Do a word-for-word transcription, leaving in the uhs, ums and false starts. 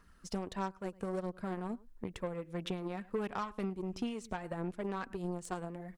"Don't talk like the Little Colonel," retorted Virginia, who had often been teased by them for not being a Southerner.